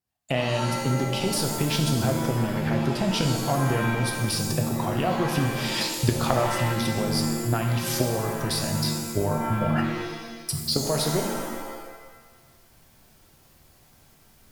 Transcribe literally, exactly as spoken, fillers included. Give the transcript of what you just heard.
And in the case of patients who had pulmonary hypertension, on their most recent echocardiography, the cutoff used was ninety-four percent or more. So far, so good.